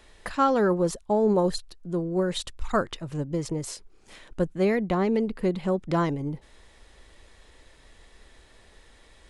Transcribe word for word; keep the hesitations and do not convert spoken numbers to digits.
Collar was almost the worst part of the business, but there Diamond could help Diamond.